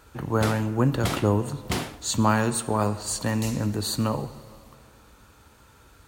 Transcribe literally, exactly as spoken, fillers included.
Wearing winter clothes smiles while standing in the snow.